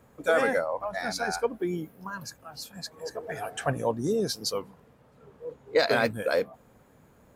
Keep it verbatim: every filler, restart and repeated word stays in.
There yeah, we go. I was going to say, uh, it's got to be, man, it's, it's got to be like twenty odd years since I've Yeah, and I, I